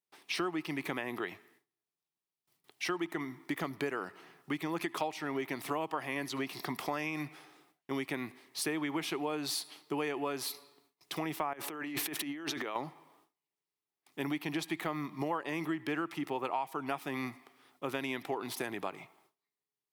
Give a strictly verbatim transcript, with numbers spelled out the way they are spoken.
Sure, we can become angry. Sure, we can become bitter. We can look at culture and we can throw up our hands and we can complain and we can say we wish it was the way it was twenty-five, thirty, fifty years ago. And we can just become more angry, bitter people that offer nothing of any importance to anybody.